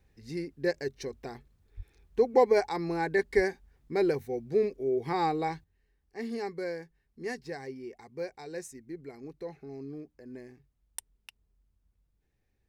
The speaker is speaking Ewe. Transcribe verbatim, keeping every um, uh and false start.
dzi ɖe etsɔta. Togbɔ be ame aɖeke mele vɔ bum o hã la, ehiã be míadze ayi abe ale si Biblia ŋutɔ xlɔ̃ nu ene.